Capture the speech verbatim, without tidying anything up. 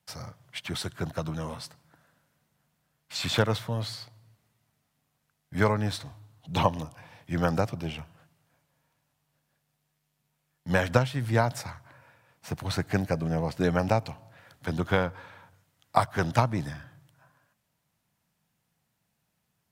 să știu să cânt ca dumneavoastră. Și ce a răspuns violonistul? Doamnă, eu mi-am dat-o deja. Mi-aș da și viața să pot să cânt ca dumneavoastră. Eu mi-am dat-o. Pentru că a cânta bine